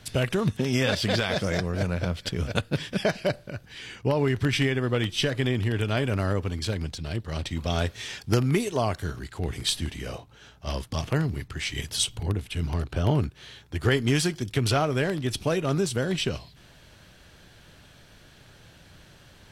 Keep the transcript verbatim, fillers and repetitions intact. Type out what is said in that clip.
Spectrum? Yes, exactly. We're going to have to. Well, we appreciate everybody checking in here tonight on our opening segment tonight, brought to you by the Meat Locker Recording Studio of Butler. We appreciate the support of Jim Harpel and the great music that comes out of there and gets played on this very show.